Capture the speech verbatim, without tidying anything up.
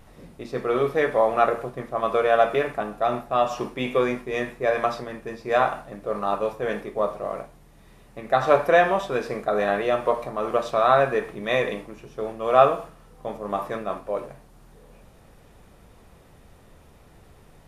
y se produce pues, una respuesta inflamatoria de la piel que alcanza su pico de incidencia de máxima intensidad en torno a doce a veinticuatro horas. En casos extremos se desencadenarían pues, quemaduras solares de primer e incluso segundo grado con formación de ampollas.